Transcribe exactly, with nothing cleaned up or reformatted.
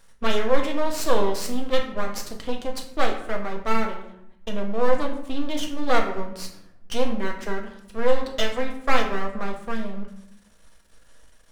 My original soul seemed at once to take its flight from my body. In a more than fiendish malevolence, gin-nurtured, thrilled every fibre of my frame.